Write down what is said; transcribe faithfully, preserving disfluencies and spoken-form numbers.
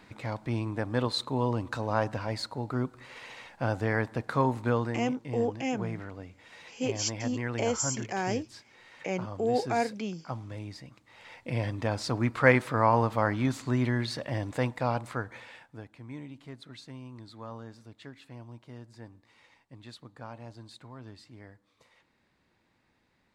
Out being the middle school and Collide, the high school group, uh, there at the Cove building in Waverly. And they had nearly one hundred kids. And um, O R D. This is amazing. And uh, so we pray for all of our youth leaders and thank God for the community kids we're seeing as well as the church family kids and, and just what God has in store this year.